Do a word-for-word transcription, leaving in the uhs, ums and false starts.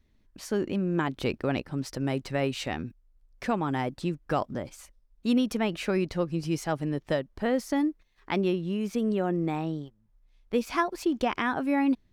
absolutely magic when it comes to motivation. Come on, Ed, you've got this. You need to make sure you're talking to yourself in the third person and you're using your name. This helps you get out of your own